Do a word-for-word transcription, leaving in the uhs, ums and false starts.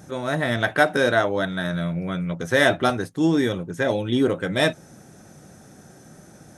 como es en la cátedra o en, en- o en lo que sea, el plan de estudio, lo que sea, o un libro que met.